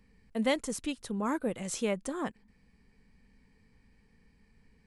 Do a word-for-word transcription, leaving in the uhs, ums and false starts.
and then to speak to Margaret as he had done.